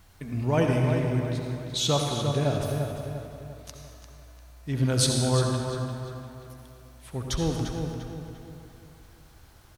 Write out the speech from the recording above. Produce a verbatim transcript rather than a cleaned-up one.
in writing, he would suffer death, even as the Lord foretold.